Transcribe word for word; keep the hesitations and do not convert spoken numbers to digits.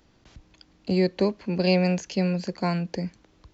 ютуб бременские музыканты